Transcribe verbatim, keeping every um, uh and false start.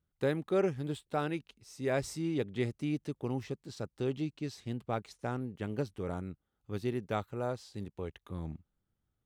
تٔمۍ کٔر ہندوستانٕکۍ سیٲسی یکجہتی تہٕ کنۄہ شیتھ ستتأجی کِس ہند پاکستان جنگس دوران وزیر داخلہ سٕنٛدۍ پٲٹھۍ کٲم۔